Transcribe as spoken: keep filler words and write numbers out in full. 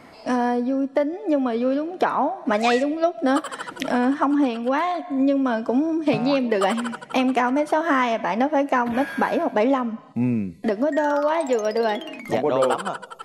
À, vui tính nhưng mà vui đúng chỗ, mà nhây đúng lúc nữa. À, không hiền quá nhưng mà cũng hiền với em được rồi. Em cao mét sáu hai, bạn đó phải cao mét bảy hoặc bảy lăm. Ừ. Đừng có đơ quá vừa được rồi. Dạ, đô lắm à.